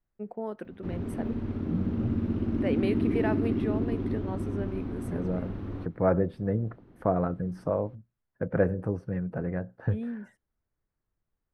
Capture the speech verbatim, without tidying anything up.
um com o outro do meme, sabe? Daí meio que virava um idioma entre os nossos amigos, assim, as Exato. memes. Tipo, a gente nem fala, a gente só representa os memes, tá ligado? Isso.